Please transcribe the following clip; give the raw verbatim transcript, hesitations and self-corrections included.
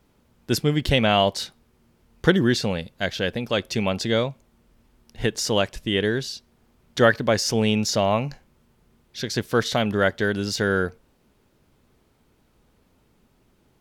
This movie came out pretty recently, actually. I think like two months ago. Hit select theaters. Directed by Celine Song. She's actually a first-time director. This is her